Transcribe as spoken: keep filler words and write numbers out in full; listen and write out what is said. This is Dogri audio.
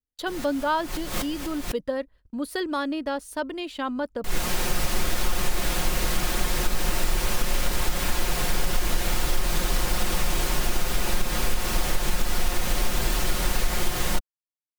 पच्छम बंगाल च ईद उल फितर मुसलमानें दा सभनें शा म्हत्तवपूर्ण